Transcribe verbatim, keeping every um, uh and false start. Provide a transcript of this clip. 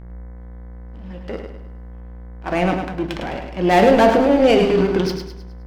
എന്നിട്ട് പറയണം അഭിപ്രായം. എല്ലാവരും ഉണ്ടാക്കുന്നതായിരിക്കും